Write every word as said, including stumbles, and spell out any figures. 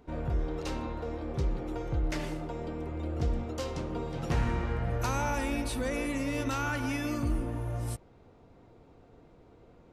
I ain't trading my youth.